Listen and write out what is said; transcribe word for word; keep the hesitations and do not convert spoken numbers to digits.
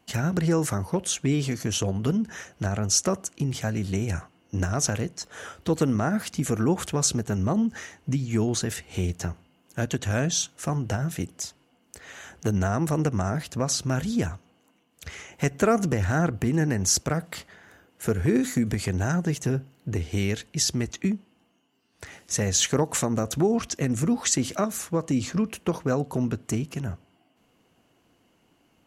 Gabriel van Gods wegen gezonden naar een stad in Galilea, Nazareth, tot een maagd die verloofd was met een man die Jozef heette, uit het huis van David. De naam van de maagd was Maria. Hij trad bij haar binnen en sprak: Verheug u, begenadigde, de Heer is met u. Zij schrok van dat woord en vroeg zich af wat die groet toch wel kon betekenen.